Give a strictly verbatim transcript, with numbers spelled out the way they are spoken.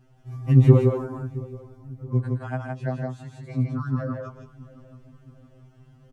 Enjoy your book of sixteen.